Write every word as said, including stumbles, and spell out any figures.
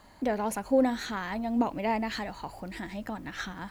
เดี๋ยวรอสักครู่นะคะยังบอกไม่ได้นะคะเดี๋ยวขอค้นหาให้ก่อนนะคะ